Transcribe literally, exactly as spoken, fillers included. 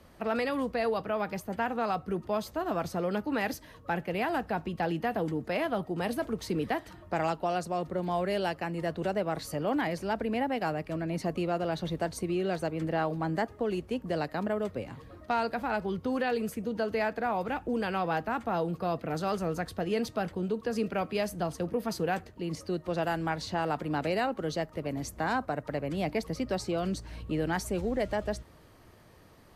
El Parlament Europeu aprova aquesta tarda la proposta de Barcelona Comerç per crear la capitalitat europea del comerç de proximitat, per a la qual es vol promoure la candidatura de Barcelona. És la primera vegada que una iniciativa de la societat civil esdevindrà un mandat polític de la Cambra Europea. Pel que fa a la cultura, l'Institut del Teatre obre una nova etapa, un cop resolts els expedients per conductes impròpies del seu professorat. L'Institut posarà en marxa a la primavera el projecte Benestar per prevenir aquestes situacions i donar seguretat